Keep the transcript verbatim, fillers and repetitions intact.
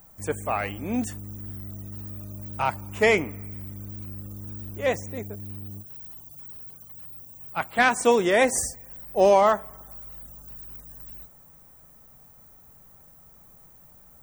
to find a king. Yes, Nathan. A castle, yes, or